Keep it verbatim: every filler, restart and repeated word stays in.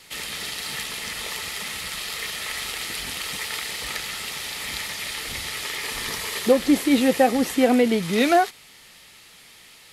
Donc ici, je vais faire roussir mes légumes.